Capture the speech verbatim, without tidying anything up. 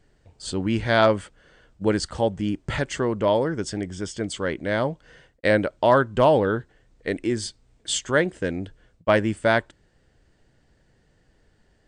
So we have what is called the petrodollar that's in existence right now, and our dollar and is strengthened by the fact